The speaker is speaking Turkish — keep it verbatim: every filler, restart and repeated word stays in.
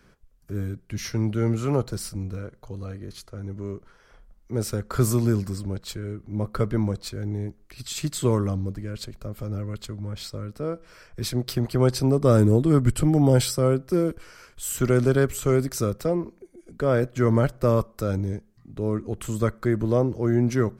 e, düşündüğümüzün ötesinde kolay geçti. Hani bu mesela Kızıl Yıldız maçı, Maccabi maçı, hani hiç hiç zorlanmadı gerçekten Fenerbahçe bu maçlarda. E şimdi Kimki maçında da aynı oldu ve bütün bu maçlarda süreleri hep söyledik zaten, gayet cömert dağıttı. Hani doğru otuz dakikayı bulan oyuncu yok